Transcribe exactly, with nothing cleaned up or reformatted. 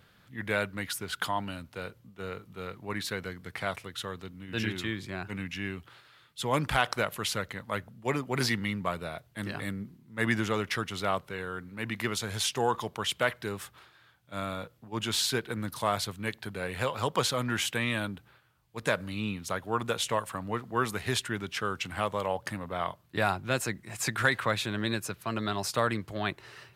Your dad makes this comment that the, the what do you say, the, the Catholics are the new the Jew. The new Jews, yeah. The new Jew. So unpack that for a second. Like, what what does he mean by that? And yeah. and maybe there's other churches out there, and maybe give us a historical perspective. Uh, we'll just sit in the class of Nick today. Help, help us understand what that means. Like, where did that start from? Where, where's the history of the church and how that all came about? Yeah, that's a it's a great question. I mean, it's a fundamental starting point.